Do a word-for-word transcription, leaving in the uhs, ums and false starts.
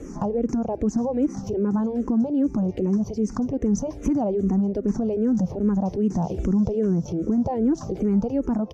Alberto Raposo Gómez firmaban un convenio por el que la diócesis complutense cede al Ayuntamiento pezueleño de forma gratuita y por un periodo de cincuenta años el cementerio parroquial